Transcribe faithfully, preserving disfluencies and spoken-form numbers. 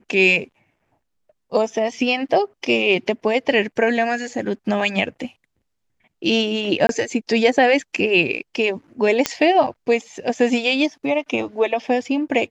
que, o sea, siento que te puede traer problemas de salud no bañarte. Y, o sea, si tú ya sabes que, que hueles feo, pues, o sea, si yo ya supiera que huelo feo siempre,